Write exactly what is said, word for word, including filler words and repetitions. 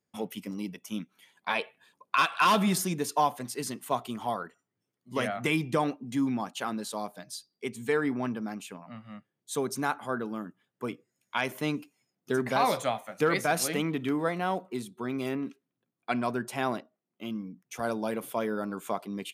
hope he can lead the team. I, I obviously this offense isn't fucking hard. Like yeah. they don't do much on this offense. It's very one-dimensional. Mm-hmm. So it's not hard to learn. But I think their best offense, their basically. best thing to do right now is bring in another talent and try to light a fire under fucking Mitch